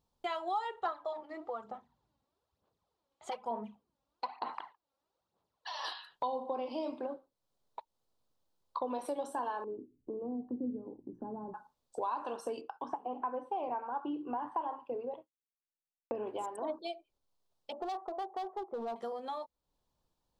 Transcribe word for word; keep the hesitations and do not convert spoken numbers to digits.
Se aguó el pan, oh, no importa. Se come. O, por ejemplo, comerse los salami. Uno, qué sé yo, usaba cuatro, seis. O sea, a veces era más, más salami que víveres. Pero ya no. Oye, es que las cosas tan sencillas que uno